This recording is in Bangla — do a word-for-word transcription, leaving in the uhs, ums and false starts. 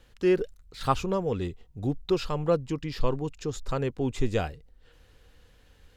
গুপ্তের শাসনামলে গুপ্ত সাম্রাজ্যটি সর্বোচ্চ স্থানে পৌঁছে যায়।